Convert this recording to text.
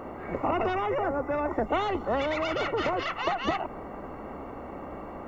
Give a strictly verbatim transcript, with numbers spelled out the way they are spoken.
¡No te vayas! ¡No te vayas! ¡Ay! ¡Ay! ¡Ay! ¡Ay!